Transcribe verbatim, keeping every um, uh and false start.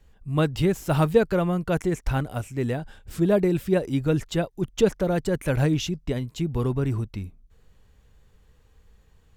मध्ये सहाव्या क्रमांकाचे स्थान असलेल्या फिलाडेल्फिया ईगल्सच्या उच्च स्तराच्या चढाईशी त्यांची बरोबरी होती.